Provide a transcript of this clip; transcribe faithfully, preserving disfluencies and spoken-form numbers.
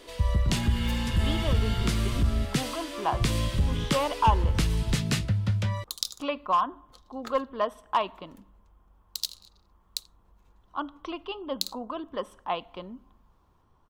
We will be using Google Plus to share our list. Click on Google Plus icon. On clicking the Google Plus icon,